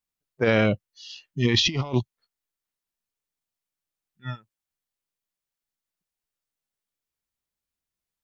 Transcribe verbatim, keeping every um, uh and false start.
آه، آه، شي هولك. مم.